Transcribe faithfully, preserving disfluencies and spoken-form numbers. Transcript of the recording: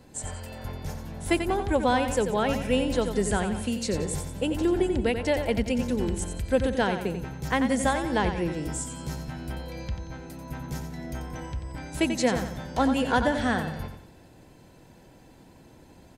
Figma provides a wide range of design features, including vector editing tools, prototyping, and design libraries. FigJam, on the other hand,